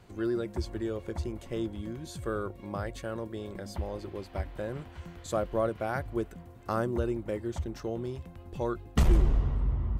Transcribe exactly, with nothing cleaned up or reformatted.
really like this video, fifteen K views for my channel being as small as it was back then. So I brought it back with I'm Letting Beggars Control Me part two.